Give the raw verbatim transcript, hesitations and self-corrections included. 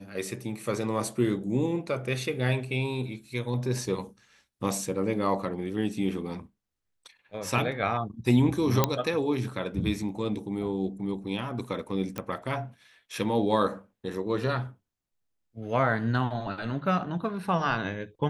Aí você tinha que ir fazendo umas perguntas até chegar em quem e o que aconteceu. Nossa, era legal, cara. Me divertia jogando. Oh, que Sabe? legal. Tem um que eu jogo até hoje, cara, de vez em quando com o meu, com o meu cunhado, cara, quando ele tá pra cá. Chama War. Já jogou já? War, não, eu nunca, nunca ouvi falar, né?